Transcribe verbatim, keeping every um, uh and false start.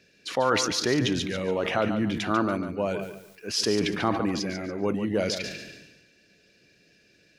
as far as the stages go, like how do you determine what a stage a company's in, or what do you guys